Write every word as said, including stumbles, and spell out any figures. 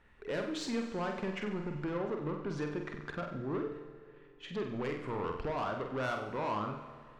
Ever see a flycatcher with a bill that looked as if it could cut wood? She didn't wait for a reply, but rattled on.